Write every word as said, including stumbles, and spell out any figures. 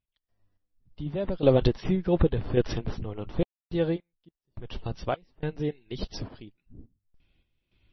Die werberelevante Zielgruppe der vierzehn- bis neunundvierzig-Jährigen gibt sich mit Schwarz-Weiß-Fernsehen nicht zufrieden.